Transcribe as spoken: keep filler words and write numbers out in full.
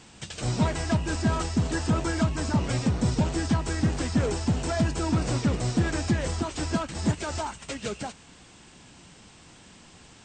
Where's the whistle go? Get a dick, touch your duck, and your duck.